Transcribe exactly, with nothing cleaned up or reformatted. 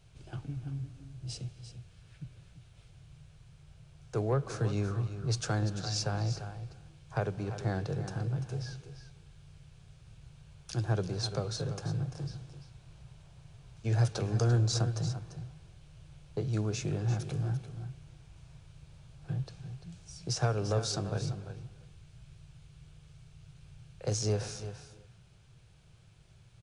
You see, you see. The work for you is trying to decide how to be a parent at a time like this, and how to be a spouse at a time like this. You have to learn something that you wish you didn't have to learn. Right? It's how to love somebody as if